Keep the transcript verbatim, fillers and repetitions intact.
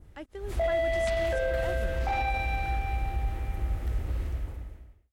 I feel as if I would disgrace forever.